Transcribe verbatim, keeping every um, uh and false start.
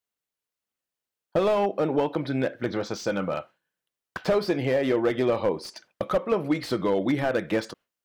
Hello and welcome to Netflix versus Cinema. Tosin here, your regular host. A couple of weeks ago, we had a guest